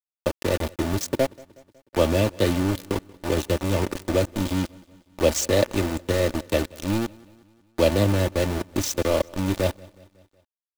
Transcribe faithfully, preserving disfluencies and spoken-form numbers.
وكان في مصر، ومات يوسف وجميع إخوته وسائر ذلك الجيل، ونمى بنو إسرائيل